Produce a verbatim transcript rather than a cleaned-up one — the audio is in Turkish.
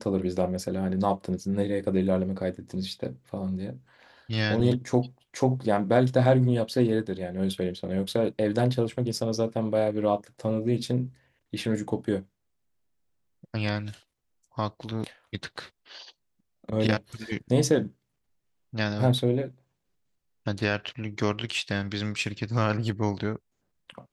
alır bizden mesela. Hani ne yaptınız, nereye kadar ilerleme kaydettiniz işte falan diye. Onu Yani çok çok yani belki de her gün yapsa yeridir yani öyle söyleyeyim sana. Yoksa evden çalışmak insana zaten bayağı bir rahatlık tanıdığı için işin ucu kopuyor. yani haklı bir tık. Diğer Öyle. türlü Neyse, yani ha evet. söyle. Ha, diğer türlü gördük işte, yani bizim şirketin hali gibi oluyor.